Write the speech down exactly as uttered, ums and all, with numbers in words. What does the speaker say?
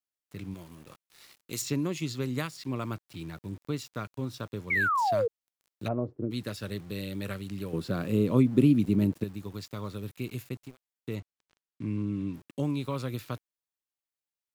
del mondo. E se noi ci svegliassimo la mattina con questa consapevolezza, la nostra vita sarebbe meravigliosa. E ho i brividi mentre dico questa cosa, perché effettivamente mh, ogni cosa che facciamo